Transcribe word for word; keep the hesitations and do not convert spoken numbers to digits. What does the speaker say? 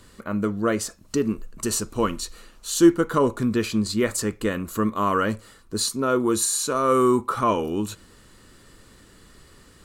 And the race didn't disappoint. Super cold conditions yet again from Are. The snow was so cold.